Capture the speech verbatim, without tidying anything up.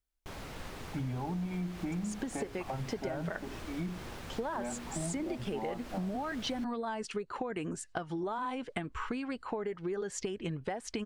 specific to Denver, plus syndicated, more generalized recordings of live and pre-recorded real estate investing